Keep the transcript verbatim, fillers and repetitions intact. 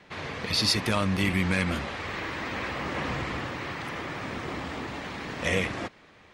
Et si c'était Andy lui-même? Eh,